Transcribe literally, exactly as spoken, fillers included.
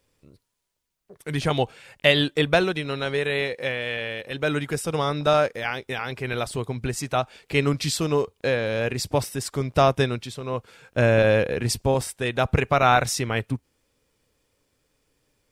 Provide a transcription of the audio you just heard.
Diciamo, è il, è il bello di non avere, eh, è il bello di questa domanda, e anche nella sua complessità, che non ci sono eh, risposte scontate, non ci sono eh, risposte da prepararsi, ma è tutto